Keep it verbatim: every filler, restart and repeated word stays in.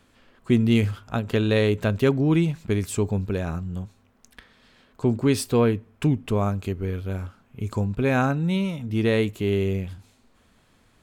Quindi anche a lei tanti auguri per il suo compleanno. Con questo è tutto anche per i compleanni. Direi che